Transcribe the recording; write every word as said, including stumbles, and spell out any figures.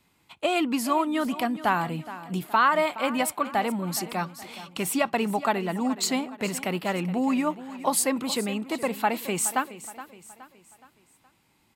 È il bisogno di cantare, di fare e di ascoltare musica, che sia per invocare la luce, per scaricare il buio o semplicemente per fare festa.